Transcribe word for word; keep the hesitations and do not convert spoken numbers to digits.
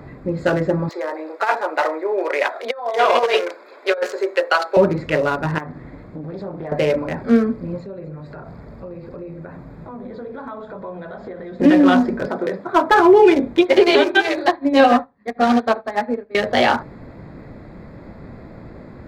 missä oli semmoisia niin kansantarun juuria, joo, joo, oli. joissa sitten taas pohdiskellaan vähän niin isompia teemoja, mm. niin se oli semmoista, oli, oli hyvä. Oli, ja se oli kyllä hauska bongata sieltä just niitä mm. klassikkosatuja. Aha, tää on lumikki! Niin, kyllä. Joo, ja kaunotartta ja hirviötä ja